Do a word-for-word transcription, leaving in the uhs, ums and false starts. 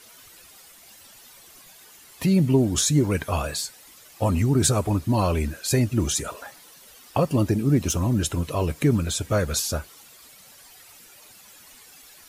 Team Blue Sea Red Eyes on juuri saapunut maaliin Saint Lucialle. Atlantin ylitys on onnistunut alle kymmenessä päivässä.